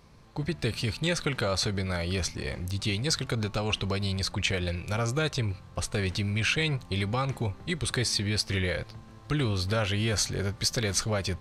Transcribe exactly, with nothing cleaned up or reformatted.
Купить таких несколько, особенно если детей несколько, для того, чтобы они не скучали. Раздать им, поставить им мишень или банку и пускай себе стреляют. Плюс, даже если этот пистолет схватит